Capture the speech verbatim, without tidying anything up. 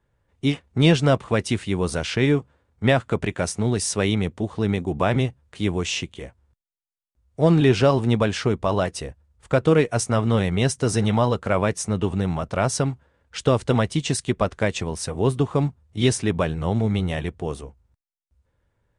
И, нежно обхватив его за шею, мягко прикоснулась своими пухлыми губами к его щеке. Он лежал в небольшой палате, в которой основное место занимала кровать с надувным матрасом, что автоматически подкачивался воздухом, если больному меняли позу.